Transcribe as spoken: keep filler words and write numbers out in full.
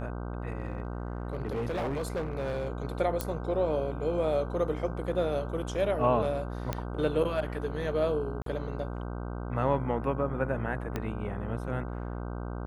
آه، كنت بعيد بتلعب قوي. اصلا كنت بتلعب اصلا كرة اللي هو كرة بالحب كده، كرة شارع، اه ولا ما ك- ولا اللي هو أكاديمية بقى وكلام من ده؟ ما هو الموضوع بقى بدأ معاه تدريجي، يعني مثلا